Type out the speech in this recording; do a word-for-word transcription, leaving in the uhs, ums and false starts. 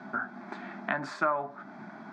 And so